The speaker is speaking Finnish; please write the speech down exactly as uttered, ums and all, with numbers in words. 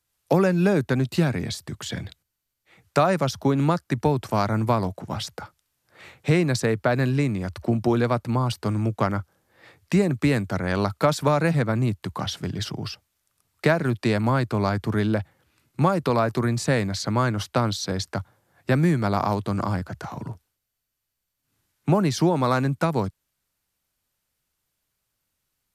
Olen löytänyt järjestyksen. Taivas kuin Matti Poutvaaran valokuvasta. Heinäseipäinen linjat kumpuilevat maaston mukana. Tien pientareella kasvaa rehevä niittykasvillisuus. Kärrytie maitolaiturille, maitolaiturin seinässä mainostansseista ja myymäläauton aikataulu. Moni suomalainen tavoittaa